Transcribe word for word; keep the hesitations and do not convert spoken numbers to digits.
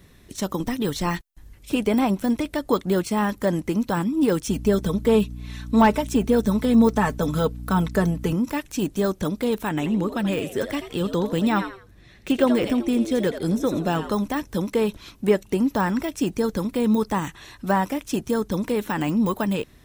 cho công tác điều tra. Khi tiến hành phân tích các cuộc điều tra cần tính toán nhiều chỉ tiêu thống kê. Ngoài các chỉ tiêu thống kê mô tả tổng hợp, còn cần tính các chỉ tiêu thống kê phản ánh mối quan hệ giữa các yếu tố với nhau. Khi công nghệ thông tin chưa được ứng dụng vào công tác thống kê, việc tính toán các chỉ tiêu thống kê mô tả và các chỉ tiêu thống kê phản ánh mối quan hệ